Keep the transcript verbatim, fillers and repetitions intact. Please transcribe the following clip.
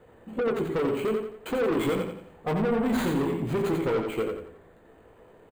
horticulture, tourism and more recently viticulture.